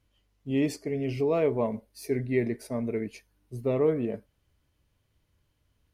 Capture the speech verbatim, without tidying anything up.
Я искренне желаю вам, Сергей Александрович, здоровья.